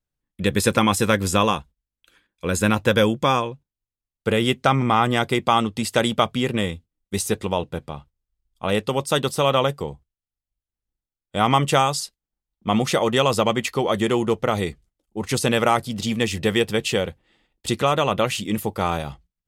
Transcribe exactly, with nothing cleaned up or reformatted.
Kde by se tam asi tak vzala? Leze na tebe úpal? Prej tam má nějakej pánutý starý papírny, vysvětloval Pepa. Ale je to odsaď docela daleko. Já mám čas. Mamuša odjela za babičkou a dědou do Prahy. Určitě se nevrátí dřív než v devět večer. Přikládala další info Kája.